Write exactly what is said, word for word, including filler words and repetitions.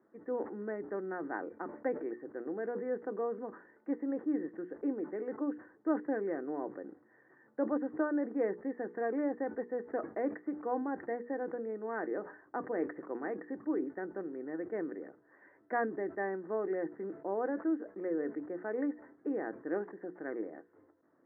του με τον Ναδάλ. Απέκλεισε το νούμερο δύο στον κόσμο και συνεχίζει στους ημιτελικούς του Αυστραλιανού Open. Το ποσοστό ανεργίας της Αυστραλίας έπεσε στο έξι κόμμα τέσσερα τον Ιανουάριο από έξι κόμμα έξι που ήταν τον μήνα Δεκέμβριο. Κάντε τα εμβόλια στην ώρα τους, λέει ο επικεφαλής ιατρός της Αυστραλίας.